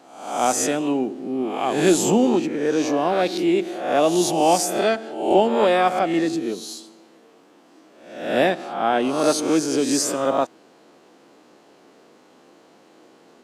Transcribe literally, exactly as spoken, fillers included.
sendo o, o resumo de primeiro João é que ela nos mostra como é a família de Deus. É, aí uma das coisas eu disse semana passada,